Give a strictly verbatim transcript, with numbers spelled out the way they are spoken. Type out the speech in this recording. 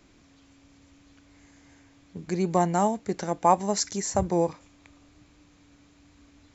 грибанал петропавловский собор